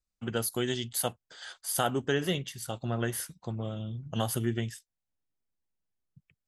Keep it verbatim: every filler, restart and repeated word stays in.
das coisas, a gente só sabe o presente, só como elas, como a, a nossa vivência.